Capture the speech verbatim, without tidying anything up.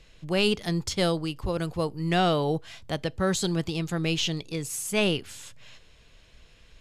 Wait until we quote unquote know that the person with the information is safe.